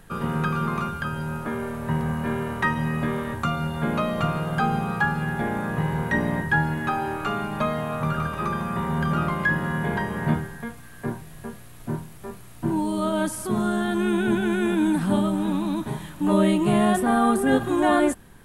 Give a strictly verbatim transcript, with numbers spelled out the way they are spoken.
Mùa xuân hồng ngồi nghe giao rước ngang